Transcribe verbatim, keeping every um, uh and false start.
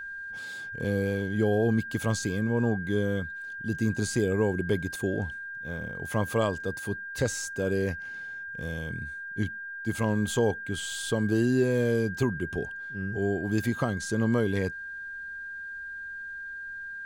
Eh, jag och Micke Franzén var nog eh, lite intresserade av det bägge två. Eh, och framförallt att få testa det eh, utifrån saker som vi eh, trodde på. Mm. Och, och vi fick chansen och möjlighet